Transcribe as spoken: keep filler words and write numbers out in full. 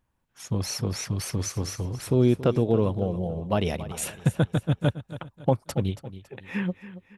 そうそうそうそうそうそう。そういったところはもう、もうバリあります。本当に。